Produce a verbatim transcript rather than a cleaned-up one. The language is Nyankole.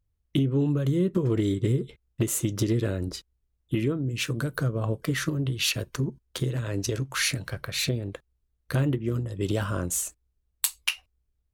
Ibumba ryetoreire risigire erangi riri omu maisho g'akabaho k'eshonda ishatu k'erangi erikushusha nka kashenda kandi byona biri ahansi.